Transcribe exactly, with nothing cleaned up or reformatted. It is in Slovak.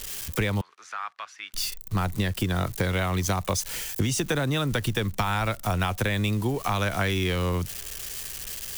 priamo zápasiť, mať nejaký na ten reálny zápas. Vy ste teda nielen taký ten pár na tréningu, ale aj